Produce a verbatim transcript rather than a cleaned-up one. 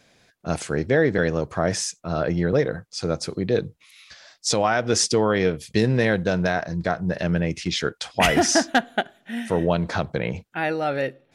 uh, for a very, very low price uh, a year later. So that's what we did. So I have the story of been there, done that, and gotten the M and A t-shirt twice for one company. I love it.